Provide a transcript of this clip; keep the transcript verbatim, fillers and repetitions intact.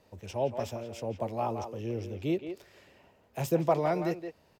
el que sol, passar, sol parlar als pagesos d'aquí, estem parlant de